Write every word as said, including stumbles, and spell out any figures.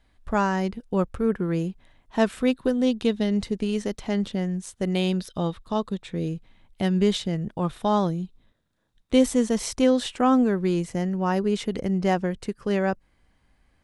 pride, or prudery, have frequently given to these attentions the names of coquetry, ambition, or folly. This is a still stronger reason why we should endeavor to clear up